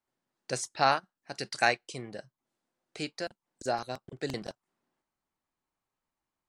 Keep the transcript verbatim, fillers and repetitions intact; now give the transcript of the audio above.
Das Paar hatte drei Kinder: Peter, Sarah und Belinda.